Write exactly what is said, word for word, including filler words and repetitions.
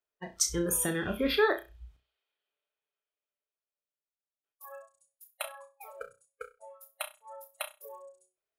in the center of your shirt.